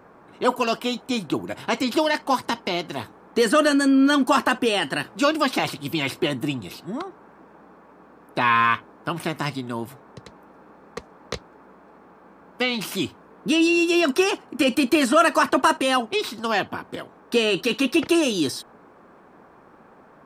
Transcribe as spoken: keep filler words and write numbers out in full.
Eu coloquei tesoura. A tesoura corta pedra. Tesoura não corta pedra. De onde você acha que vem as pedrinhas? Hum? Tá, vamos tentar de novo. Pense. E, e, e o quê? Te, te, tesoura corta o papel. Isso não é papel. Que, que, que, que, que é isso?